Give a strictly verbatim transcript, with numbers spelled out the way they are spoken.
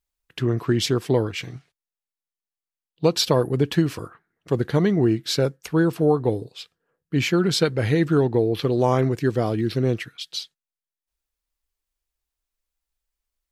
to increase your flourishing. Let's start with a twofer. For the coming week, set three or four goals. Be sure to set behavioral goals that align with your values and interests.